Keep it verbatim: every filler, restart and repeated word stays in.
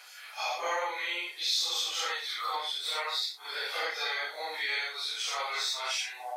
Part of me is also trying to come to terms with the fact that I won't be able to travel as much anymore.